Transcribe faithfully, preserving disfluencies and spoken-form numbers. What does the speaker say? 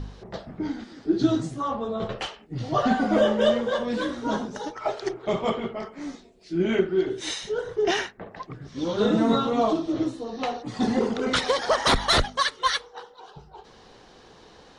Чё слабо нам? Чего? Ну, я не могу.